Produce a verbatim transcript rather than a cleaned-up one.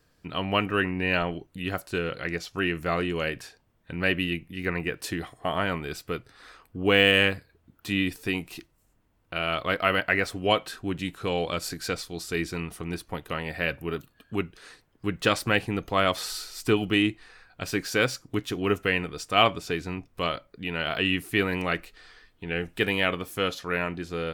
I'm wondering now, you have to, I guess, reevaluate, and maybe you're going to get too high on this, but where do you think, uh, like, I, I guess, what would you call a successful season from this point going ahead? Would it, would, would just making the playoffs still be a success, which it would have been at the start of the season? But, you know, are you feeling like, you know, getting out of the first round is a